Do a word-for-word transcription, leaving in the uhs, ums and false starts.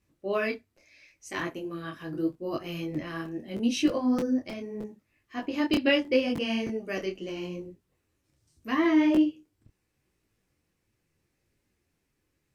support sa ating mga kagrupo. And um, I miss you all. And happy, happy birthday again, Brother Glenn. Bye!